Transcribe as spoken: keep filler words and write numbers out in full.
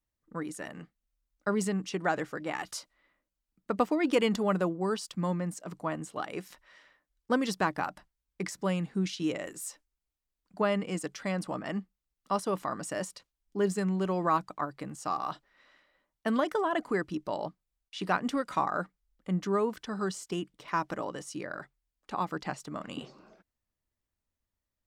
reason. A reason she'd rather forget. But before we get into one of the worst moments of Gwen's life, let me just back up, explain who she is. Gwen is a trans woman, also a pharmacist, lives in Little Rock, Arkansas. And like a lot of queer people, she got into her car and drove to her state capital this year to offer testimony.